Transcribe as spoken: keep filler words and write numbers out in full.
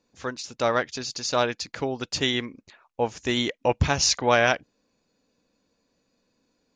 conference, the directors decided to call the team of the Opaskwayak